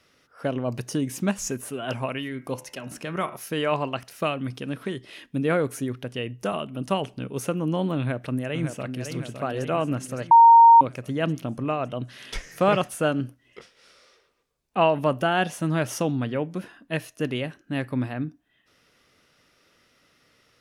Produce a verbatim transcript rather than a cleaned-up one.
själva betygsmässigt så där har det ju gått ganska bra. För jag har lagt för mycket energi. Men det har ju också gjort att jag är död mentalt nu. Och sen om någon har jag planerat in saker i stort sett varje dag nästa vecka. Åka till Jämtland på lördagen. För att sen ja, vara där. Sen har jag sommarjobb efter det när jag kommer hem.